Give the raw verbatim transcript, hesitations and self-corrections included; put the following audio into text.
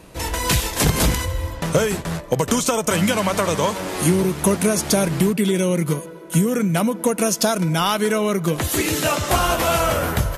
ಒಬ್ಬ two star ಹತ್ರ ಹಿಂಗೇನೋ ಮಾತಾಡೋದು. ಇವ್ರು ಕೊಟ್ರ ಸ್ಟಾರ್ ಡ್ಯೂಟಿಲಿರೋವರೆಗೂ, ಇವ್ರು ನಮಗ್ ಕೊಟ್ರ ಸ್ಟಾರ್ ನಾವಿರೋವರೆಗೂ.